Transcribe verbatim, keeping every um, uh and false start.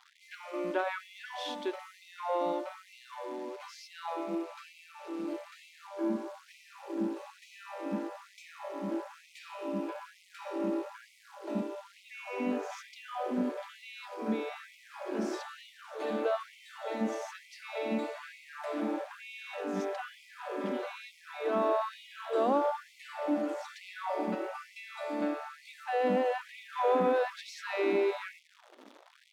and I wished it real, real soon. Please don't leave me in this really lovely city. Please don't leave me all alone still. If you're to say